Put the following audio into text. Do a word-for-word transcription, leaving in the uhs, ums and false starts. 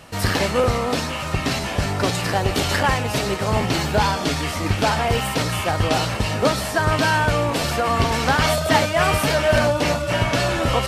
Très beau. Quand tu traînes et tu traînes sur les grands boulevards, mais c'est pareil sans le savoir. On s'en va, on s'en va, taillant solo.